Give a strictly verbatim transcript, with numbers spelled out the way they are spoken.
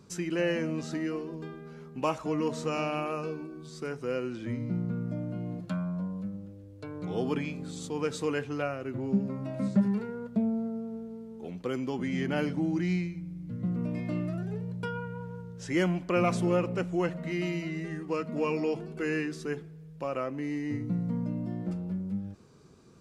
Silencio bajo los sauces del Gin, cobrizo de soles largos, comprendo bien al gurí. Siempre la suerte fue esquiva cual los peces para mí.